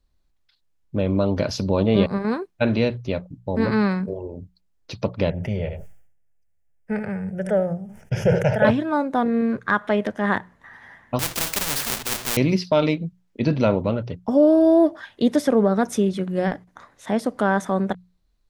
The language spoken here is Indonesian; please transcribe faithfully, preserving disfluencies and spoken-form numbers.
Memang nggak semuanya ya. Mm-mm. Kan dia tiap momen Mm-mm. oh, cepet ganti ya. Mm-mm. Betul. Terakhir nonton apa itu Kak? Aku terakhir rilis paling itu udah lama banget ya. Oh, itu seru banget sih juga. Saya suka soundtrack.